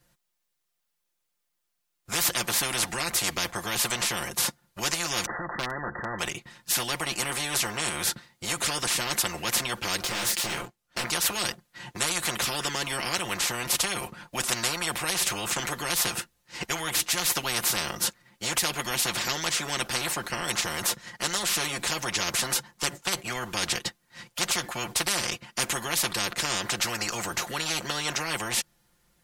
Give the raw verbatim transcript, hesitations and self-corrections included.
This episode is brought to you by Progressive Insurance. Whether you love true crime or comedy, celebrity interviews or news, you call the shots on what's in your podcast queue. And guess what? Now you can call them on your auto insurance too with the Name Your Price tool from Progressive. It works just the way it sounds. You tell Progressive how much you want to pay for car insurance, and they'll show you coverage options that fit your budget. Get your quote today at Progressive dot com to join the over twenty-eight million drivers